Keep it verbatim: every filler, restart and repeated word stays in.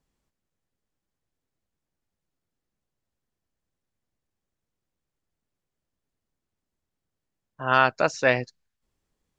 Ah, tá certo.